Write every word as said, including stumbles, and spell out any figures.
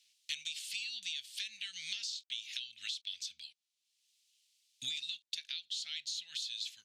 and we feel the offender must be held responsible. We look to outside sources for